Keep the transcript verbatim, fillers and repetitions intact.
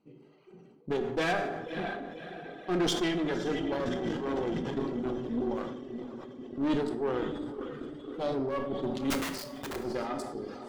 that that understanding of his love is growing nothing more. Read his word, fall in love with the Jesus of the gospel.